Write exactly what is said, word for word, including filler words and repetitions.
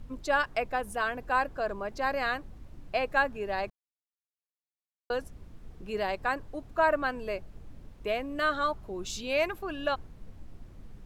आमच्या एका जाणकार कर्मचाऱ्यान एका गिरायकाक गिरायकान उपकार मानले तेन्ना हांव खोशयेन फुल्लों.